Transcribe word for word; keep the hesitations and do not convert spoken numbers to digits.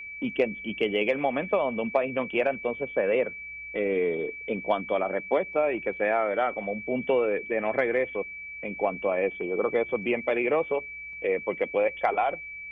y que, y que llegue el momento donde un país no quiera entonces ceder eh, en cuanto a la respuesta y que sea, ¿verdad?, como un punto de, de no regreso en cuanto a eso. Yo creo que eso es bien peligroso eh, porque puede escalar